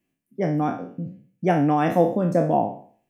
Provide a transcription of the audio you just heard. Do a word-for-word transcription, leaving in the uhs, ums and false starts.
อย่างน้อยอย่างน้อยเขาควรจะบอก